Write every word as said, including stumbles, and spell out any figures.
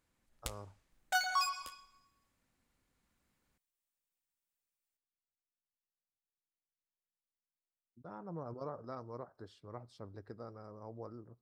اه. لا انا ما ما رح- لا ما رحتش ما رحتش قبل كده، انا هو